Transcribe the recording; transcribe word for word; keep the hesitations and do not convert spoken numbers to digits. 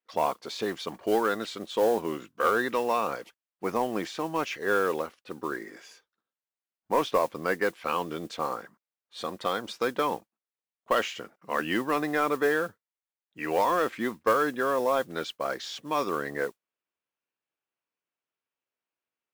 clock to save some poor innocent soul who's buried alive with only so much air left to breathe. Most often they get found in time. Sometimes they don't. Question: are you running out of air? You are if you've buried your aliveness by smothering it